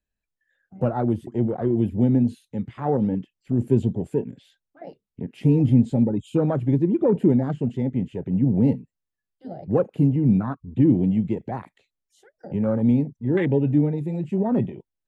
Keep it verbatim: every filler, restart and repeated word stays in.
But I was, it, it was women's empowerment through physical fitness. Right. You know, changing somebody so much, because if you go to a national championship and you win, like, what can you not do when you get back? Sure. You know what I mean? You're able to do anything that you want to do.